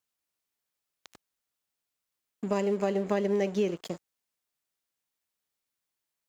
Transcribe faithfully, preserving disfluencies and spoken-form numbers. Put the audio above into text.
Валим валим валим на гелике.